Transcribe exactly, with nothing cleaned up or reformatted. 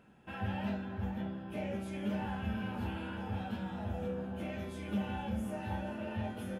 Get you out, get you out of satellite.